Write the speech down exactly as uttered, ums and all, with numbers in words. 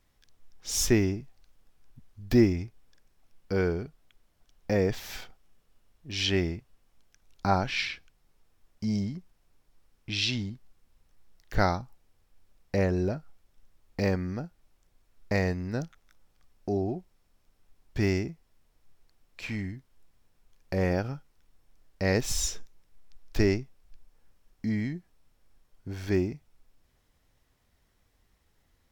C, D, E, F, G, H, I, J, K, L, M, N, O, P, Q, R, S, T, U, V